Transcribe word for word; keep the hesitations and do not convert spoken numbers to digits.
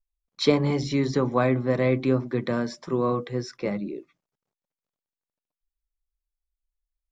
Chen has used a wide variety of guitars throughout his career.